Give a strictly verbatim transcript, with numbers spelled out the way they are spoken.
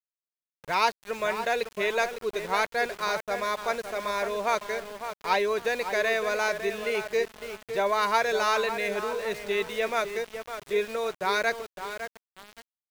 राष्ट्रमंडल खेलक उद्घाटन आ समापन समारोहक आयोजन करयवला दिल्लीक जवाहर लाल नेहरू स्टेडियमक जीर्णोद्धारक